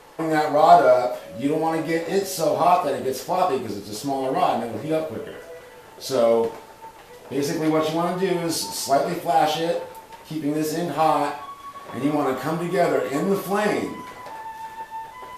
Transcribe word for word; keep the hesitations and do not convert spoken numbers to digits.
that rod up, you don't want to get it so hot that it gets floppy because it's a smaller rod and it will heat up quicker. So basically what you want to do is slightly flash it, keeping this end hot, and you want to come together in the flame